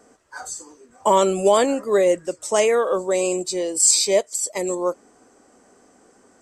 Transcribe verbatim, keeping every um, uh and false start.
On one grid, the player arranges ships and